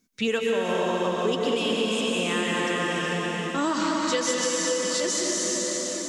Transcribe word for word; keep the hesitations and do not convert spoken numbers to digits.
beautiful awakenings and oh, just, just